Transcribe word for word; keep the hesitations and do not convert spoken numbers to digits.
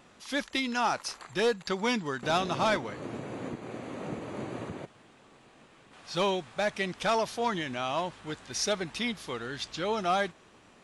fifty knots dead to windward down the highway. So back in California now with the seventeen footers, Joe and I